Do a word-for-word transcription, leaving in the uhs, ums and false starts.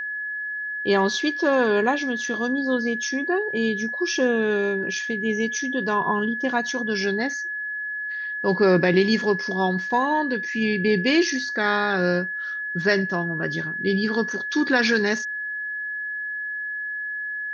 Et ensuite, euh, là, je me suis remise aux études et du coup, je, je fais des études dans, en littérature de jeunesse. Donc, euh, bah, les livres pour enfants, depuis bébé jusqu'à euh, vingt ans, on va dire. Les livres pour toute la jeunesse.